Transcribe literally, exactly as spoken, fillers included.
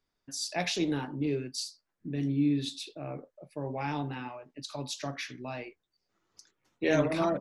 It's actually not new. It's been used uh, for a while now. It's called structured light. Yeah, when I,